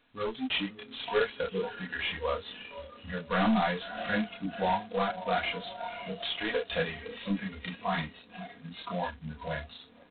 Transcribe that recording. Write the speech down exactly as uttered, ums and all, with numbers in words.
Rosy-cheeked, square-set little figure she was, and her brown eyes, framed with long black lashes, looked straight at Teddy with something of defiance and scorn in the glance.